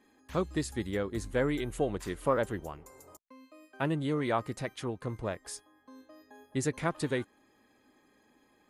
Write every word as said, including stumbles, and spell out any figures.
Hope this video is very informative for everyone. Ananyuri Architectural Complex is a captivating